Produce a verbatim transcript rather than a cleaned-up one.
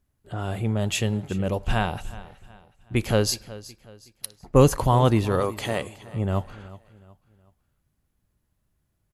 uh, he mentioned the middle path, because both qualities are okay, you know.